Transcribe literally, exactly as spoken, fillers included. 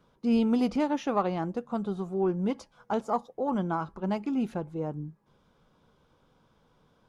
Die militärische Variante konnte sowohl mit als auch ohne Nachbrenner geliefert werden.